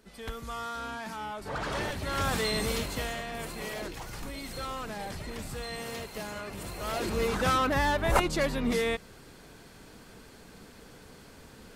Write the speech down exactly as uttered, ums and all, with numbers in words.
To my house, there's not any chairs here. Please don't ask to sit down, cause we don't have any chairs in here.